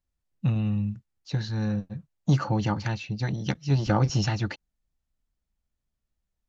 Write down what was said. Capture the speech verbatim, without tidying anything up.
嗯，就是一口咬下去，就咬就咬几下就可以。